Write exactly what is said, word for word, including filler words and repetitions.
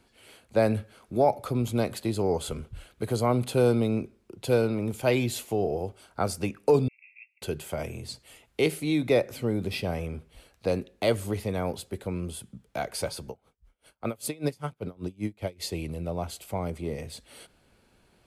then what comes next is awesome, because I'm terming terming phase four as the unfiltered phase. If you get through the shame, then everything else becomes accessible. And I've seen this happen on the U K scene in the last five years.